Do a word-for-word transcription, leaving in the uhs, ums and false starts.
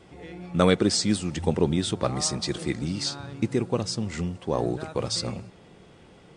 Não é preciso de compromisso para me sentir feliz e ter o coração junto a outro coração.